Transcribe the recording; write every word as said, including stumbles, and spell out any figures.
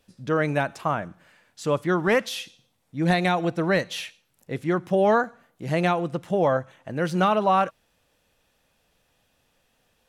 during that time. So if you're rich, you hang out with the rich. If you're poor, you hang out with the poor. And there's not a lot